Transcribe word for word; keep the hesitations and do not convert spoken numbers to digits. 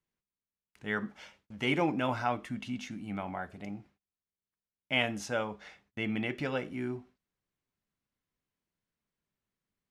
They're, they don't know how to teach you email marketing. And so they manipulate you.